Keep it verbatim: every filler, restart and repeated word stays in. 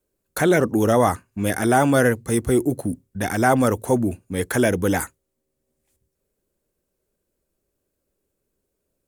kalar ɗorawa mai alamar faifai uku da alamar kwabo mai kalar bula.